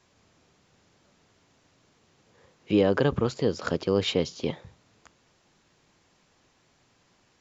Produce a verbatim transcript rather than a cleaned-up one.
виагра просто я захотела счастье